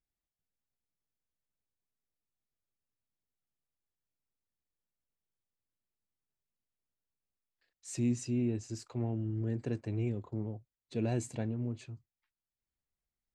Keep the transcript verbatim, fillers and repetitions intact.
Sí, sí, eso es como muy entretenido, como yo las extraño mucho.